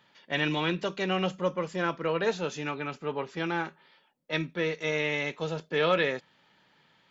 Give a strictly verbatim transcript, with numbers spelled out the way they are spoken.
En el momento que no nos proporciona progreso, sino que nos proporciona empe- eh, cosas peores,